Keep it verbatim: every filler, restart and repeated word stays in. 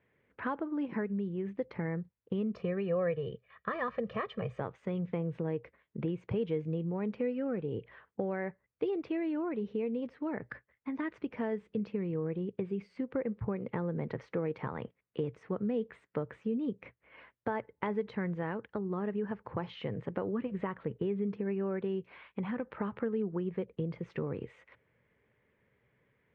Probably heard me use the term interiority. I often catch myself saying things like, these pages need more interiority, or the interiority here needs work. And that's because interiority is a super important element of storytelling. It's what makes books unique. But as it turns out, a lot of you have questions about what exactly is interiority and how to properly weave it into stories.